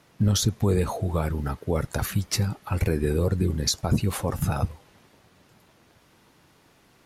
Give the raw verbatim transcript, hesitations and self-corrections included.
No se puede jugar una cuarta ficha alrededor de un espacio forzado.